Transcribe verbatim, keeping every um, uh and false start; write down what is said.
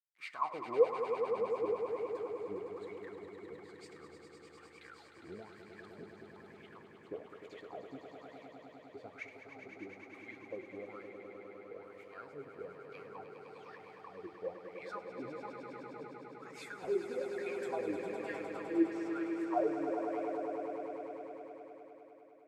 Starke